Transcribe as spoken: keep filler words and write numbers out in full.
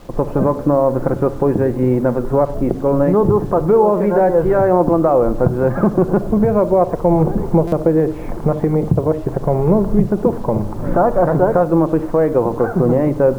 Co przez okno wystarczyło spojrzeć i nawet z ławki szkolnej no, było widać, ja ją oglądałem, także... Bieża była taką, można powiedzieć, w naszej miejscowości taką, no, wizytówką. Tak? Aż tak? Każdy ma coś swojego po prostu, nie? I te